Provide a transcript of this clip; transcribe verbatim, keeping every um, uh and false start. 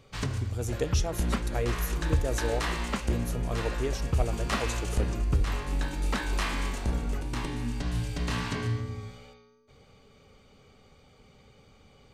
Die Präsidentschaft teilt viele der Sorgen, denen zum Europäischen Parlament Ausdruck verliehen wird.